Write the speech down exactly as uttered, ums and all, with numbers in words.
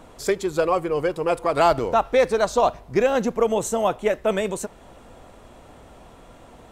cento e dezenove reais e noventa centavos o metro quadrado. Tapetes, olha só, grande promoção aqui é também você...